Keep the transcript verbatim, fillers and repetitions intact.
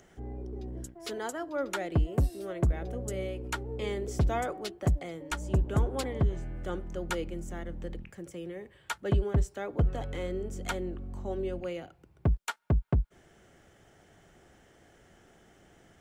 So now that we're ready, you want to grab the wig and start with the ends. You don't want to just dump the wig inside of the container, but you want to start with the ends and comb your way up.